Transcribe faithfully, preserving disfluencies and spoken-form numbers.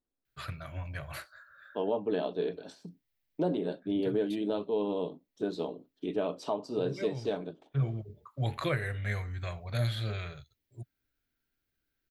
很难忘掉了。我忘不了这个。那你呢？你有没有遇到过这种比较超自然现没有，象的？呃我我个人没有遇到过，但是